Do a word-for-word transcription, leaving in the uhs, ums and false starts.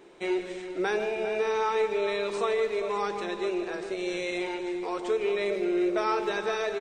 مناع للخير معتد أثيم عتل بعد ذلك